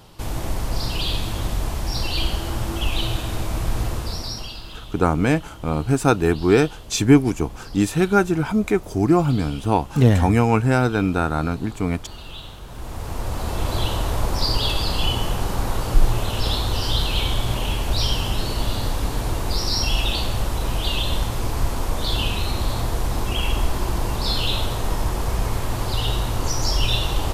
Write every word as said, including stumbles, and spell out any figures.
그 다음에 회사 내부의 지배구조, 이 세 가지를 함께 고려하면서 네. 경영을 해야 된다라는 일종의